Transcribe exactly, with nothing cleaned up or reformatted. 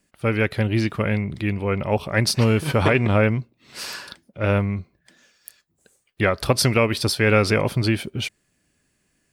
weil wir ja kein Risiko eingehen wollen, auch eins null für Heidenheim. ähm, ja, trotzdem glaube ich, dass wir da sehr offensiv